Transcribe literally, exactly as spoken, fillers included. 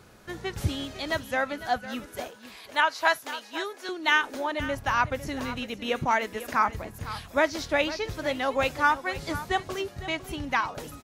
fifteen in observance of Youth Day. Now trust me, you do not want to miss the opportunity to be a part of this conference. Registration for the No Grade Conference is simply fifteen dollars.